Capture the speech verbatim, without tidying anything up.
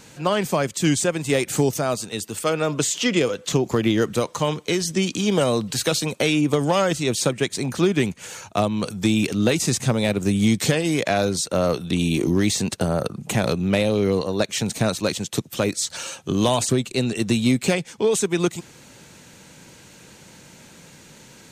nine five two, seven eight, four thousand is the phone number. Studio at talk radio europe dot com is the email, discussing a variety of subjects, including um, the latest coming out of the U K as uh, the recent uh, mayoral elections, council elections took place last week in the U K. We'll also be looking